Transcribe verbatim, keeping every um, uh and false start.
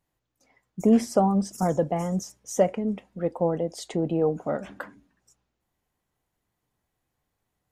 These songs are the band's second recorded studio work.